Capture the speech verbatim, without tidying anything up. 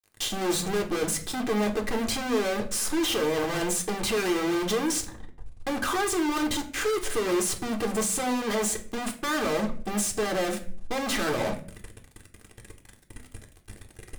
Fused lipids keeping up a continual swishing in one's interior regions, and causing one to truthfully speak of the same as infernal instead of internal.